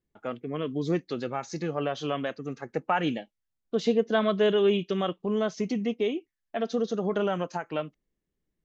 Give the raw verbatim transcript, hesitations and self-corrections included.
কারণ কি মনে বুঝোই তো যে ভার্সিটির হলে আসলে আমরা এতদিন থাকতে পারি না। তো সেক্ষেত্রে আমাদের ওই তোমার খুলনা সিটির দিকেই একটা ছোট ছোট হোটেলে আমরা থাকলাম।